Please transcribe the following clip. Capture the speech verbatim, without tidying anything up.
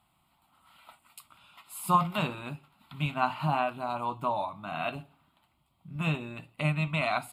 Så nu, mina herrar och damer, nu är ni med